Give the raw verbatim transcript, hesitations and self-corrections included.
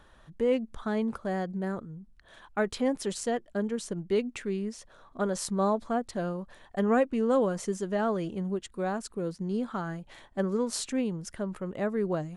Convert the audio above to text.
Big pine-clad mountain. Our tents are set under some big trees on a small plateau, and right below us is a valley in which grass grows knee-high and little streams come from every way.